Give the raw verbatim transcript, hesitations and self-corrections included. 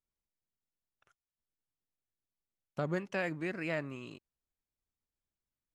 طب انت يا كبير يعني